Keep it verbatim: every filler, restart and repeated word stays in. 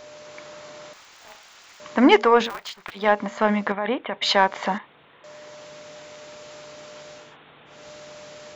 Да мне тоже очень приятно с вами говорить, общаться.